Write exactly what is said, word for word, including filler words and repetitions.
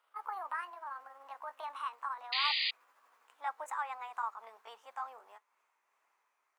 ถ้ากูอยู่บ้านดีกว่ามึงเดี๋ยวกูเตรียมแผนต่อเลยว่าแล้วกูจะเอายังไงต่อกับหนึ่งปีที่ต้องอยู่เนี่ย